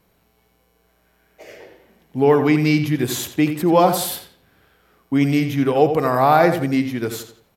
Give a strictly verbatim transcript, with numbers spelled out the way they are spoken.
Lord, we need you to speak to us. We need you to open our eyes. We need you to